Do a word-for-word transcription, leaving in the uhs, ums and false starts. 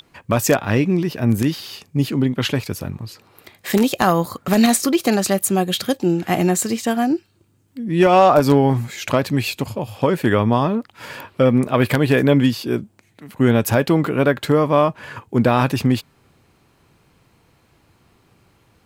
Was ja eigentlich an sich nicht unbedingt was Schlechtes sein muss. Finde ich auch. Wann hast du dich denn das letzte Mal gestritten? Erinnerst du dich daran? Ja, also ich streite mich doch auch häufiger mal. Ähm, aber ich kann mich erinnern, wie ich äh, früher in der Zeitung Redakteur war. Und da hatte ich mich